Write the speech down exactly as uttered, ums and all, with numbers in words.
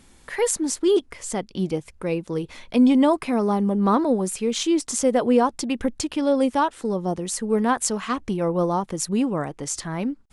"Christmas week," said Edith gravely. "And you know, Caroline, when Mama was here, she used to say that we ought to be particularly thoughtful of others who were not so happy or well off as we were at this time."